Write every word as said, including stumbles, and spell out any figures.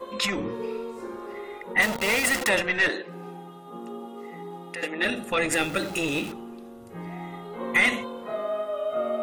Q, and there is a terminal terminal for example A, and